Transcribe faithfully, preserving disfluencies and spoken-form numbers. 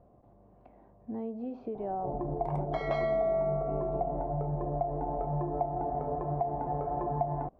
найди сериал подпольная империя.